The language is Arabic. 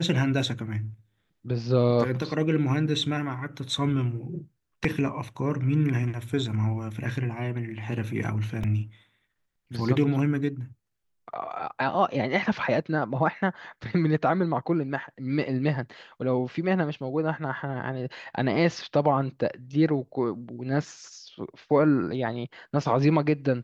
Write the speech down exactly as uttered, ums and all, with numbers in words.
الهندسة كمان. انت انت بالظبط. كراجل مهندس مهما قعدت تصمم وتخلق افكار، مين اللي هينفذها؟ ما هو في الاخر العامل الحرفي او الفني. فهو ليه دور بالظبط. مهم جدا. اه آه، يعني احنا في حياتنا، ما هو احنا بنتعامل مع كل المح... الم- المهن. ولو في مهنة مش موجودة احنا احنا يعني، انا اسف طبعا، تقدير وك... وناس فوق ال... يعني ناس عظيمة جدا